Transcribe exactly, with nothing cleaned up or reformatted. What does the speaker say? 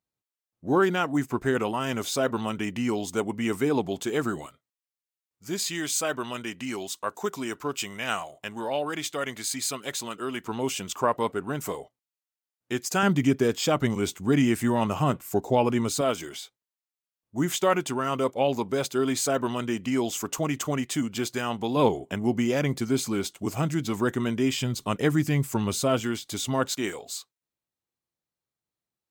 Worry not, we've prepared a line of Cyber Monday deals that would be available to everyone. This year's Cyber Monday deals are quickly approaching now, and we're already starting to see some excellent early promotions crop up at Renpho. It's time to get that shopping list ready if you're on the hunt for quality massagers. We've started to round up all the best early Cyber Monday deals for twenty twenty-two just down below, and we'll be adding to this list with hundreds of recommendations on everything from massagers to smart scales.